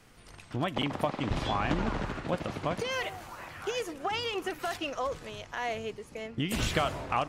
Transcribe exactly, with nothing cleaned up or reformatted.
Will my game fucking climb? What the fuck? Dude, he's waiting to fucking ult me. I hate this game. You just got out.